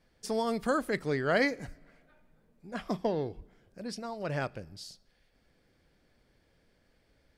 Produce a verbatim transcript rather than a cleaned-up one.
It's along perfectly, right? No, that is not what happens.